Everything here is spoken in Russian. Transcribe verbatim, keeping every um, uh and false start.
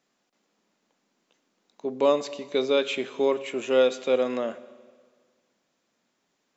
кубанский казачий хор чужая сторона